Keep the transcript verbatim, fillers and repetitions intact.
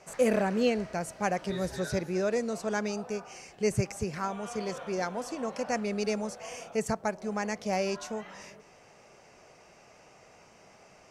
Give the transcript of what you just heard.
herramientas para que nuestros servidores no solamente les exijamos y les pidamos, sino que también miremos esa parte humana que ha hecho